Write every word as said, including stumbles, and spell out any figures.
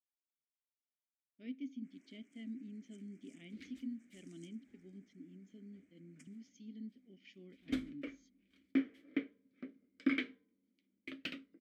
Heute sind die Chatham-Inseln die einzigen permanent bewohnten Inseln der New Zealand Offshore Islands.